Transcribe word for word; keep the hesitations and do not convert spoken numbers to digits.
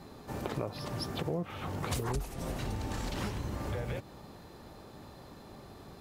Lasst uns drauf. Okay.